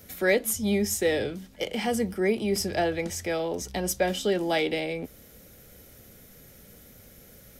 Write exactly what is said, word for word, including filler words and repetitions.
Fritz Youssef. It has a great use of editing skills, and especially lighting.